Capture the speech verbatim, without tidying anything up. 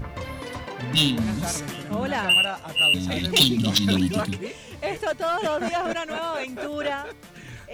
Hola. Esto todos los días una nueva aventura.